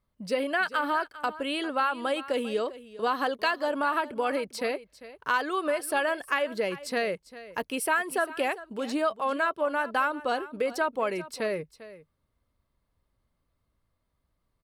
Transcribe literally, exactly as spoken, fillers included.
जहिना अहाँक अप्रिल वा मई कहियौ वा हल्का गर्माहट बढ़ैत छै, आलूमे सड़न आबि जाइत छै आ किसानसबकेँ बुझियौ औना पौना दाम पर बेचय पड़ैत छै।